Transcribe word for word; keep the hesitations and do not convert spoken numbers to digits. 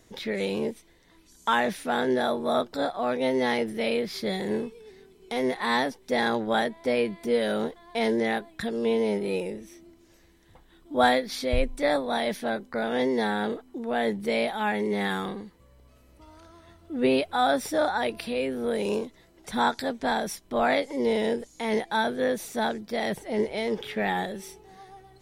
trees are from the local organization and ask them what they do in their communities, what shaped their life of growing up where they are now. We also occasionally talk about sport news and other subjects and interests